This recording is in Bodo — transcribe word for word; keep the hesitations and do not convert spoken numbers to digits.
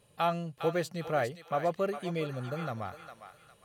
आं भबेसनिफ्राय माबाफोर इमेइल मोन्दों नामा?